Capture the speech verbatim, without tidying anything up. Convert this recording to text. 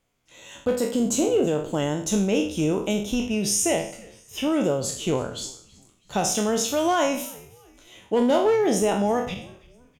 but to continue their plan to make you and keep you sick through those cures. Customers for life. Well, nowhere is that more apparent